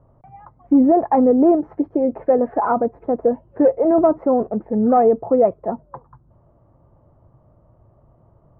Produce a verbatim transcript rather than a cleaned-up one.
Sie sind eine lebenswichtige Quelle für Arbeitsplätze, für Innovation und für neue Projekte.